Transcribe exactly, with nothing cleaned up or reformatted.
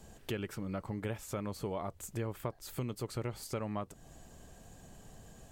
liksom under kongressen och så, att det har funnits också röster om att